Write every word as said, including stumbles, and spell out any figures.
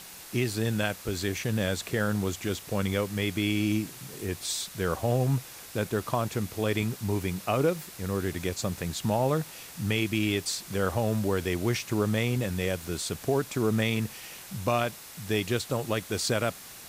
is in that position, as Karen was just pointing out. Maybe it's their home that they're contemplating moving out of in order to get something smaller. Maybe it's their home where they wish to remain and they have the support to remain, but they just don't like the setup